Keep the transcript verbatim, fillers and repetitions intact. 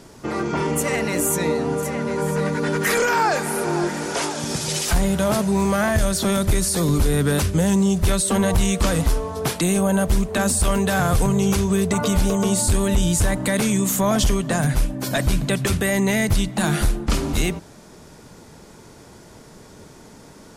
I double my house for your kiss, oh baby. Many girls wanna decoy. They wanna put us under. Only you will they giving me solace. I carry you for shoulder. Addicted to Benedita.